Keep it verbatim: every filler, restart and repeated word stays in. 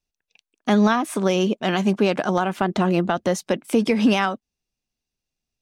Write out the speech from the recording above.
And lastly, and I think we had a lot of fun talking about this, but figuring out